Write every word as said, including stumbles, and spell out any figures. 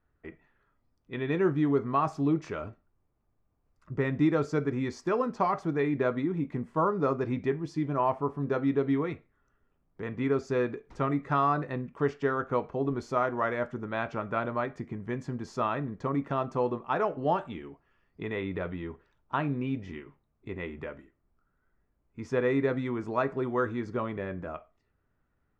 In an interview with Mas Lucha, Bandito said that he is still in talks with A E W. He confirmed, though, that he did receive an offer from W W E. Bandito said Tony Khan and Chris Jericho pulled him aside right after the match on Dynamite to convince him to sign, and Tony Khan told him, I don't want you in A E W. I need you in A E W. He said A E W is likely where he is going to end up.